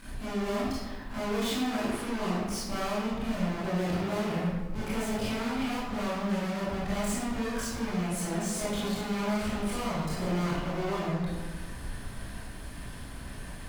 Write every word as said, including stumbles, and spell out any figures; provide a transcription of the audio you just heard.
And yet, I wish I might for once smile and pain a little later, because I cannot help knowing that I will pass through experiences such as you never can fall to the light of the world.